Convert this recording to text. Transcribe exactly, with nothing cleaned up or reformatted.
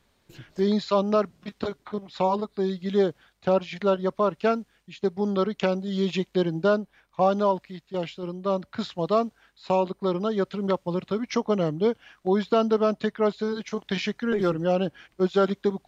ve insanlar bir takım sağlıkla ilgili tercihler yaparken işte bunları kendi yiyeceklerinden, hane halkı ihtiyaçlarından kısmadan sağlıklarına yatırım yapmaları tabii çok önemli. O yüzden de ben tekrar size de çok teşekkür ediyorum. Yani özellikle bu